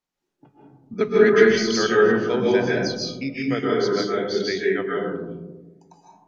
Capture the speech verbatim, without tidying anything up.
The British started from both ends, each by the respective state government.